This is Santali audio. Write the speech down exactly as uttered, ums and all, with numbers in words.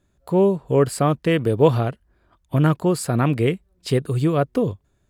ᱠᱚ ᱦᱚᱲ ᱥᱟᱣᱛᱮ ᱵᱮᱵᱚᱦᱟᱨ, ᱚᱱᱟᱠᱚ ᱥᱟᱱᱟᱢ ᱜᱮ ᱪᱮᱫ ᱦᱩᱭᱩᱜ ᱟ ᱛᱚ ᱾